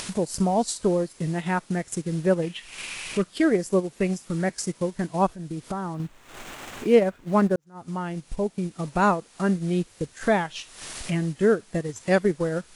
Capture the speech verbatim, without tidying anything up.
multiple small stores in the half-Mexican village, where curious little things from Mexico can often be found, if one does not mind poking about underneath the trash and dirt that is everywhere